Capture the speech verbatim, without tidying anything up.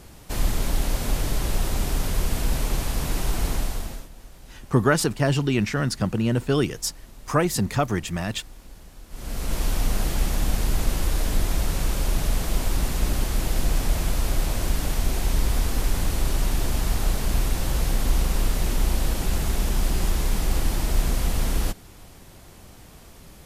Progressive Casualty Insurance Company and Affiliates. Price and coverage match.